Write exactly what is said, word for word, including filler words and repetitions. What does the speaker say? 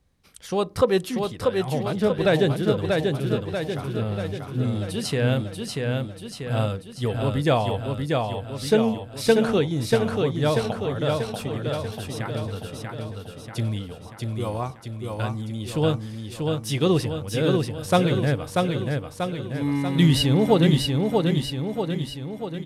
说特别具体的，特别具完全不带认知的，不带认知的，不带认知的，不带认知的。你之前之前之前呃有过比较有过比较深深刻印象、深刻印象、深刻印象去去瞎溜的去瞎溜的经历有吗？经历有啊，经历有啊。你你说你说几个都行，几个都行，三个以内吧，三个以内吧，三个以内吧。旅行或者旅行或者旅行或者旅行或者。